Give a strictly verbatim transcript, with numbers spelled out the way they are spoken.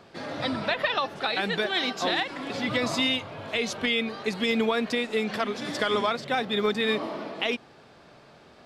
And Becherovka, is and it really Czech? Oh, as you can see, it's been, it's been invented in Karl Karlovarska, it's been invented in eight